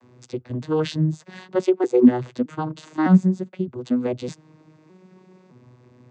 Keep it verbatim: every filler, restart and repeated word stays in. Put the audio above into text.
contortions, but it was enough to prompt thousands of people to register.